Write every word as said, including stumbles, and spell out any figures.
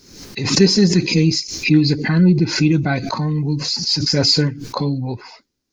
If this is the case, he was apparently defeated by Coenwulf's successor, Ceolwulf.